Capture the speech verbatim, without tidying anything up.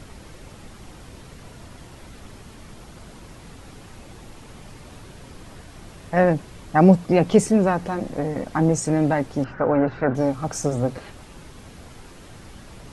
Evet. Ya, mut- ya kesin zaten e, annesinin belki işte o yaşadığı haksızlık